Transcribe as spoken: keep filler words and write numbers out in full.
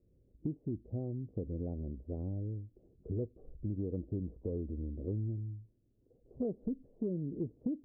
bis sie kam vor den langen Saal, klopft mit ihren fünf goldenen Ringen. »Frau Füchsin, ich sitz